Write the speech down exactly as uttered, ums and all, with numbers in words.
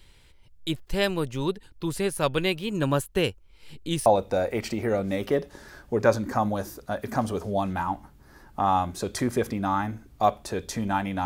इत्थै मजूद तुसें सभनें गी नमस्ते। इस call it the H D Hero Naked, where it doesn't come with uh, it comes with one mount, um, so two fifty-nine up to two ninety-nine.